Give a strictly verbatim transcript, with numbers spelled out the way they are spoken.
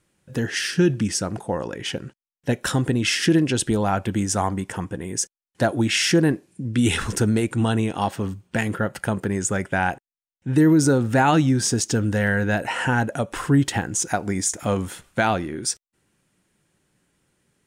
there should be some correlation, that companies shouldn't just be allowed to be zombie companies, that we shouldn't be able to make money off of bankrupt companies like that. There was a value system there that had a pretense, at least, of values.